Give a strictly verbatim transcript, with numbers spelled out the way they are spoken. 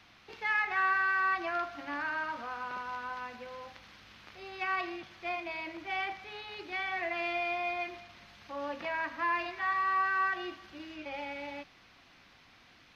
사랑요 나와요 이야 이때 냄새 시절에 보자 하이나 이치레